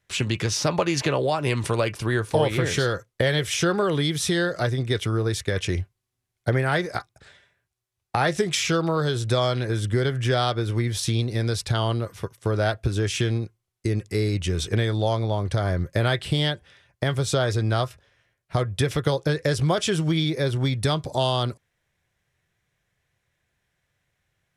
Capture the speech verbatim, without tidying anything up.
because somebody's going to want him for like three or four oh, years. Oh, for sure. And if Shermer leaves here, I think it gets really sketchy. I mean, I I think Shermer has done as good of a job as we've seen in this town for, for that position in ages, in a long, long time. And I can't emphasize enough how difficult, as much as we as we dump on